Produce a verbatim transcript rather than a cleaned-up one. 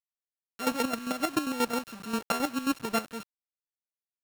I would have never been able to do all these without